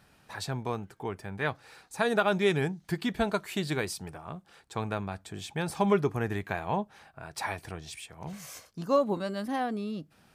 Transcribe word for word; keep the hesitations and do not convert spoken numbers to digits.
다시 한번 듣고 올 텐데요. 사연이 나간 뒤에는 듣기평가 퀴즈가 있습니다. 정답 맞춰주시면 선물도 보내드릴까요? 아, 잘 들어주십시오. 이거 보면은 사연이